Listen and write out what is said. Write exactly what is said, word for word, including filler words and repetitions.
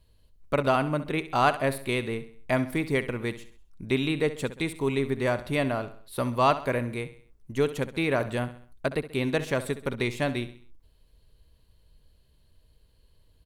ਪ੍ਰਧਾਨ ਮੰਤਰੀ R S K ਦੇ ਐਂਫੀਥਿਏਟਰ ਵਿੱਚ ਦਿੱਲੀ ਦੇ ਛੱਤੀ ਸਕੂਲੀ ਵਿਦਿਆਰਥੀਆਂ ਨਾਲ ਸੰਵਾਦ ਕਰਨਗੇ, ਜੋ ਛੱਤੀ ਰਾਜਾਂ ਅਤੇ ਕੇਂਦਰ ਸ਼ਾਸਿਤ ਪ੍ਰਦੇਸ਼ਾਂ ਦੀ